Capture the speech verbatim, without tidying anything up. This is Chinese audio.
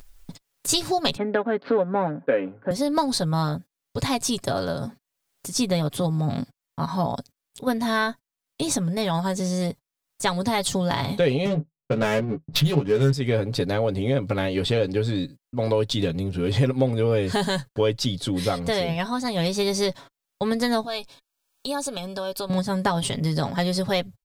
几乎每天都会做梦，对，可是梦什么不太记得了，只记得有做梦，然后问他诶什么内容的话就是讲不太出来。对，因为本来其实我觉得这是一个很简单的问题，因为本来有些人就是梦都会记得很清楚，有些梦就会不会记住这样子。对，然后像有一些就是我们真的会，要是每天都会做梦，像道玄这种，他就是会